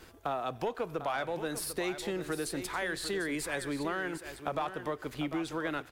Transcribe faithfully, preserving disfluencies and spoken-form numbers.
uh, a book of the Bible, then stay tuned for this entire series as we learn about the book of Hebrews. We're going to